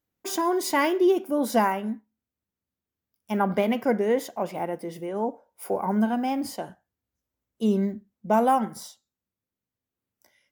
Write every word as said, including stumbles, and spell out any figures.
persoon zijn die ik wil zijn. En dan ben ik er dus, als jij dat dus wil, voor andere mensen. In balans.